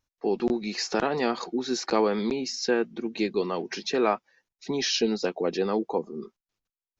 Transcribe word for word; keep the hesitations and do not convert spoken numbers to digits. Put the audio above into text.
"Po długich staraniach uzyskałem miejsce drugiego nauczyciela w niższym zakładzie naukowym."